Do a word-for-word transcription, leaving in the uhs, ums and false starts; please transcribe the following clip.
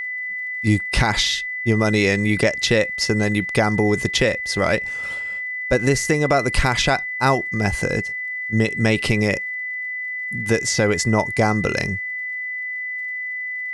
you cash your money in, you get chips, and then you gamble with the chips, right? But this thing about the cash out method, making it that so it's not gambling,